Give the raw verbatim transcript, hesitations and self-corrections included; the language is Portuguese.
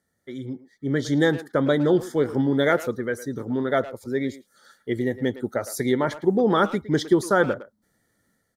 imaginando que também não foi remunerado, se eu tivesse sido remunerado para fazer isto, evidentemente que o caso seria mais problemático, mas que eu saiba,